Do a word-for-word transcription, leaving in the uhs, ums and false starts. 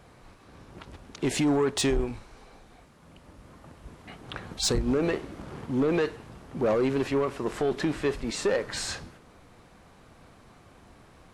if you were to say limit, limit, well, even if you went for the full two fifty-six,